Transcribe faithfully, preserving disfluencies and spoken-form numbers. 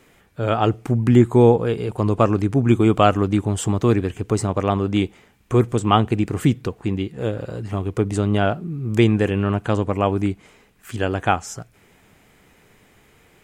eh, al pubblico, e quando parlo di pubblico io parlo di consumatori, perché poi stiamo parlando di purpose ma anche di profitto, quindi eh, diciamo che poi bisogna vendere, non a caso parlavo di fila alla cassa.